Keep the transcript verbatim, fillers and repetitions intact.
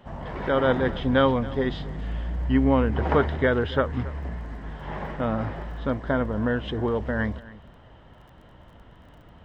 Thought I'd let you know in case you wanted to put together something, uh, some kind of emergency wheel bearing.